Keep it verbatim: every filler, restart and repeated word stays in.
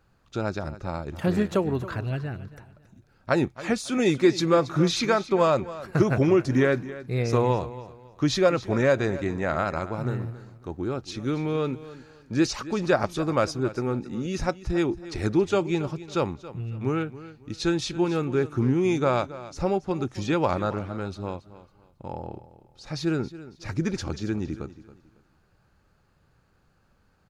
적절하지 않다. 이렇게. 현실적으로도 가능하지 않다. 아니 할 수는 있겠지만 그 시간 동안 그 공을 들여서 예. 그 시간을 보내야 되겠냐라고 하는 음. 거고요. 지금은 이제 자꾸 이제 앞서도 말씀드렸던 건 이 사태의 제도적인 허점을 음. 이천십오 년도에 금융위가 사모펀드 규제 완화를 하면서 어, 사실은 자기들이 저지른 일이거든요.